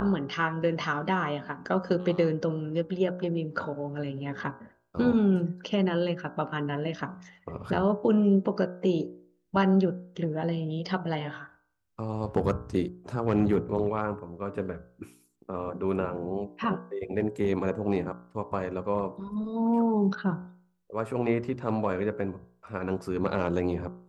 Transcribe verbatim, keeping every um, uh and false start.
เหมือนทางเดินเท้าได้อะค่ะก็คือไปเดินตรงเรียบๆริมๆคลองอะไรเงี้ยค่ะอ๋ออืมแค่นั้นเลยค่ะประมาณนั้นเลยค่ะอ๋อครับ แล้วคุณปกติวันหยุดหรืออะไรอย่างนี้ทำอะไรอะค่ะเออปกติถ้าวันหยุดว่างๆผมก็จะแบบเออดูหนังฟังเพลค่ะงเล่นเกมอะไรพวกนี้ครับทั่วไปแล้วก็อ๋อค่ะ แต่ว่าช่วงนี้ที่ทำบ่อยก็จะเป็นหาหนังสือมาอ่านอะไรอย่างเงี้ยครับ